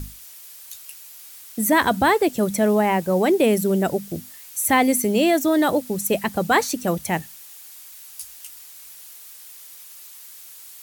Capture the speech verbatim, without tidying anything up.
Za a ba da kyautar waya ga wanda ya zo na uku. Salisu ne ya zo na uku sai aka ba shi kyautar.